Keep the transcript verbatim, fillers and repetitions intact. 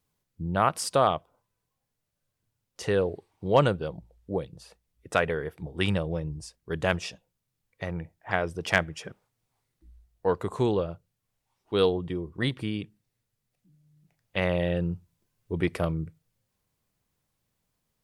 not stop till one of them wins. It's either if Molina wins Redemption and has the championship, or Kukula will do a repeat and will become